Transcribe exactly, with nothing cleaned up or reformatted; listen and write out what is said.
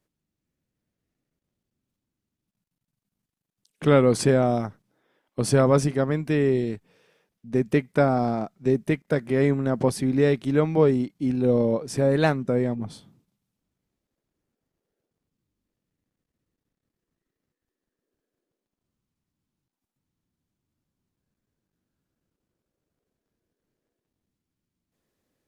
Claro, o sea, o sea, básicamente detecta, detecta que hay una posibilidad de quilombo y, y lo se adelanta, digamos.